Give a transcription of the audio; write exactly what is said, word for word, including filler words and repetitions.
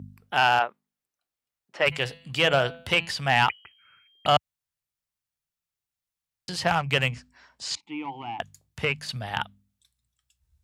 uh, take a get a P I X map. Uh, this is how I'm getting steal that P I X map.